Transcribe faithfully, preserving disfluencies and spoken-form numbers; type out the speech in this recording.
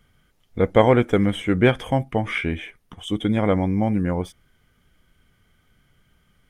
La parole est à Monsieur Bertrand Pancher, pour soutenir l'amendement numéro cinq.